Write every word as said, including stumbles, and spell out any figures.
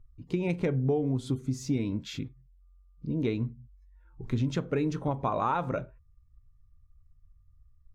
E quem é que é bom o suficiente? Ninguém. O que a gente aprende com a palavra